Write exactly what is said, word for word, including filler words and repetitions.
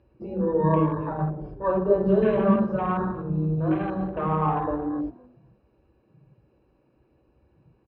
وتجاوز عما تعلم